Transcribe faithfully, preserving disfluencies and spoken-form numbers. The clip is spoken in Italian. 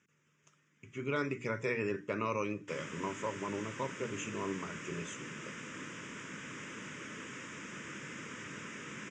I più grandi crateri del pianoro interno formano una coppia vicino al margine sud.